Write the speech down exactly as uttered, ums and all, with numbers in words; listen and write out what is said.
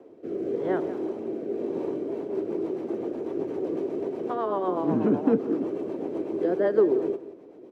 Yeah.哦，不要再录。